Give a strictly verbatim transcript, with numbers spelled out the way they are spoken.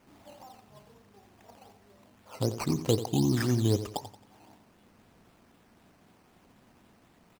Хочу такую жилетку.